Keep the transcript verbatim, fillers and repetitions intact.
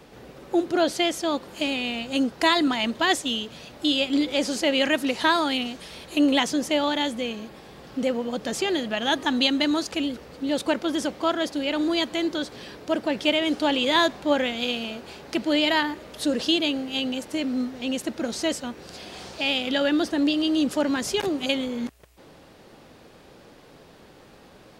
Un proceso eh, en calma, en paz, y, y eso se vio reflejado en, en las once horas de, de votaciones, ¿verdad? También vemos que el, los cuerpos de socorro estuvieron muy atentos por cualquier eventualidad por, eh, que pudiera surgir en, en, este, en este proceso. Eh, lo vemos también en información. El,